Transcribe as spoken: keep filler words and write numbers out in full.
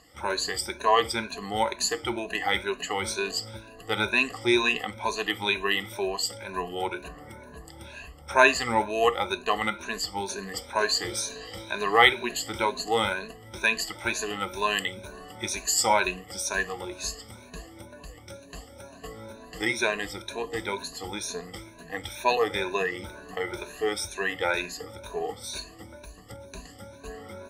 process that guides them to more acceptable behavioural choices that are then clearly and positively reinforced and rewarded. Praise and reward are the dominant principles in this process, and the rate at which the dogs learn, thanks to precedent of learning, is exciting to say the least. These owners have taught their dogs to listen and to follow their lead over the first three days of the course.